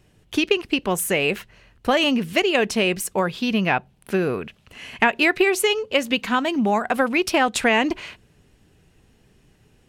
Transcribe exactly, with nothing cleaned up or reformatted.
keeping people safe, playing videotapes, or heating up food. Now, ear piercing is becoming more of a retail trend.